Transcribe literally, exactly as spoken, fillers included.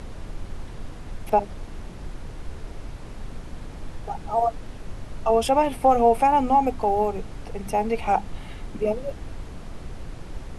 فهو هو شبه الفار، هو فعلا نوع من القوارض. انت عندك حق. بيعملوا